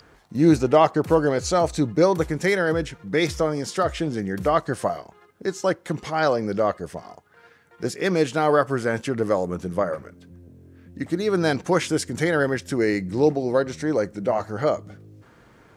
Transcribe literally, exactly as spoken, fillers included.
Use the Docker program itself to build the container image based on the instructions in your Docker file. It's like compiling the Docker file. This image now represents your development environment. You can even then push this container image to a global registry like the Docker Hub.